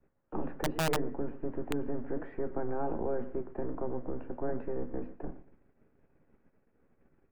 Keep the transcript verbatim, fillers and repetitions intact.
Els que siguen constitutius d'infracció penal o es dicten com a conseqüència d'aquesta.